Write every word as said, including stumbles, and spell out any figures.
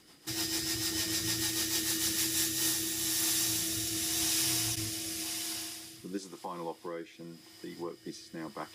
So this is the final operation. The workpiece is now back